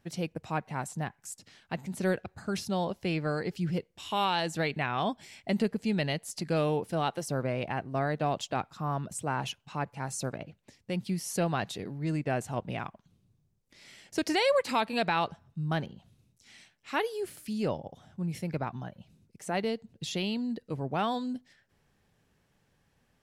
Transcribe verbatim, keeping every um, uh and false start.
to take the podcast next. I'd consider it a personal favor if you hit pause right now and took a few minutes to go fill out the survey at laradolch.com slash podcast survey. Thank you so much. It really does help me out. So today we're talking about money. How do you feel when you think about money? Excited, ashamed, overwhelmed?